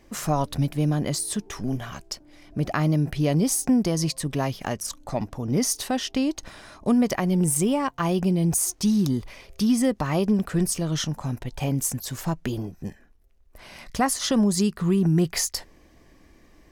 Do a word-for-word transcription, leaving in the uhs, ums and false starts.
Fort, mit wem man es zu tun hat. Mit einem Pianisten, der sich zugleich als Komponist versteht und mit einem sehr eigenen Stil, diese beiden künstlerischen Kompetenzen zu verbinden. Klassische Musik remixed.